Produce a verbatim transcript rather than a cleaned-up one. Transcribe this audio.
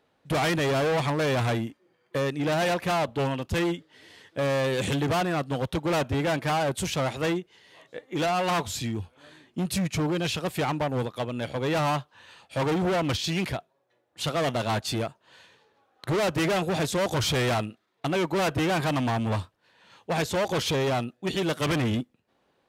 ducaynayaayo waxaan leeyahay ilaahay halka aad doonatay xildhibaan inaad noqoto golaha deegaanka aad soo sharaxday ilaa Allah ku siiyo intii joogayna shaqo fiican baan wada qabanay xogayaha xogayuhu waa mashiinka shaqada dhaqaajiya golaha deegaanku waxay soo qorsheeyaan annaga golaha deegaankana maamula waxay soo qorsheeyaan wixii la qabanayay